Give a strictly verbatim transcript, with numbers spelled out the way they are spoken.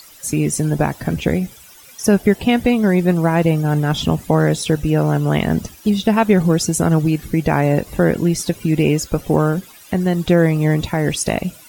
in the backcountry. So if you're camping or even riding on national forest or B L M land, you should have your horses on a weed-free diet for at least a few days before and then during your entire stay.